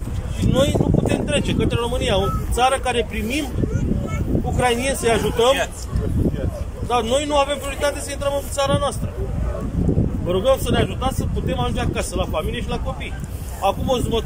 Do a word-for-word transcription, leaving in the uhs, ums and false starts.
Noi nu putem trece către România, o țară care primim ucrainieni să-i ajutăm, dar noi nu avem prioritate să intrăm în țara noastră. Vă rugăm să ne ajutați să putem ajunge acasă, la familie și la copii. Acum o jumătate